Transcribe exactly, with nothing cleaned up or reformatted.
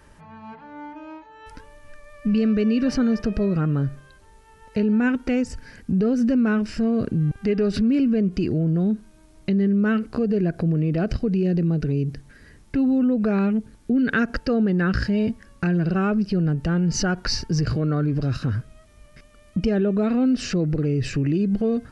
Bienvenidos a nuestro programa. El martes dos de marzo de dos mil veintiuno, en el marco de la Comunidad Judía de Madrid, tuvo lugar un acto homenaje al Rav Jonathan Sacks, Zichrono Livracha. Dialogaron sobre su libro